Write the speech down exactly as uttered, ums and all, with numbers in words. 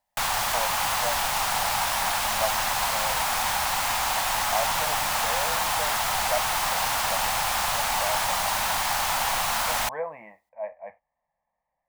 Really, I, I